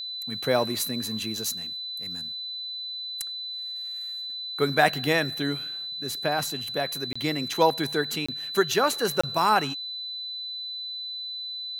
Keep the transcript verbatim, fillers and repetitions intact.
We pray all these things in Jesus' name. Amen. Going back again through this passage, back to the beginning, twelve through thirteen. For just as the body